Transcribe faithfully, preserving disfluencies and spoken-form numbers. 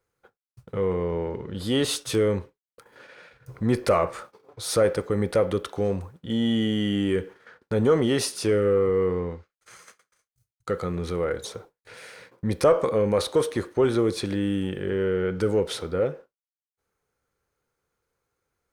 Есть Meetup, сайт такой meetup точка ком, и на нем есть, как он называется, Meetup московских пользователей DevOps, да?